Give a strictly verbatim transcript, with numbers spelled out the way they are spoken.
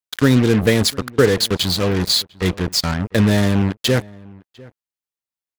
screened in advance for critics, which is always a good sign. And then Jeff